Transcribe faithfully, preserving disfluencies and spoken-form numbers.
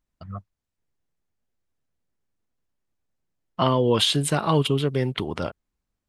啊、我是在澳洲这边读的。